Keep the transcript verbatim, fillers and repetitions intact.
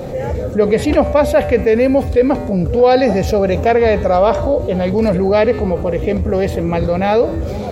Lo que sí nos pasa es que tenemos temas puntuales de sobrecarga de trabajo en algunos lugares, como por ejemplo es en Maldonado,